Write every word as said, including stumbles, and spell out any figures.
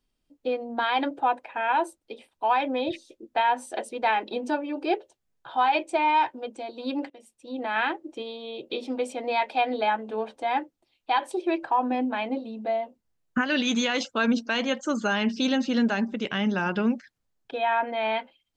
in meinem Podcast. Ich freue mich, dass es wieder ein Interview gibt. Heute mit der lieben Christina, die ich ein bisschen näher kennenlernen durfte. Herzlich willkommen, meine Liebe. Hallo Lydia, ich freue mich, bei dir zu sein. Vielen, vielen Dank für die Einladung. Gerne.